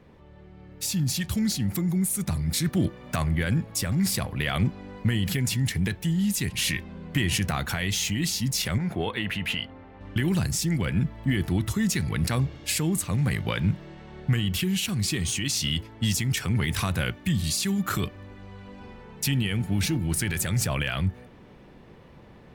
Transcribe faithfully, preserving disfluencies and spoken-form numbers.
信息通信分公司党支部党员蒋小良，每天清晨的第一件事便是打开学习强国 A P P， 浏览新闻，阅读推荐文章，收藏美文，每天上线学习已经成为他的必修课。今年五十五岁的蒋小良